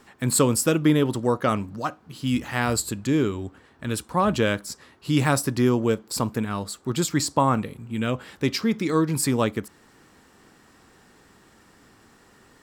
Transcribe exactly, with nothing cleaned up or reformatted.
And so instead of being able to work on what he has to do and his projects, he has to deal with something else. We're just responding, you know? They treat the urgency like it's